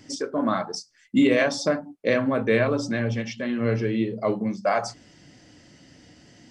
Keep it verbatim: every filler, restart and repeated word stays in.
ser tomadas. E essa é uma delas, né? A gente tem hoje aí alguns dados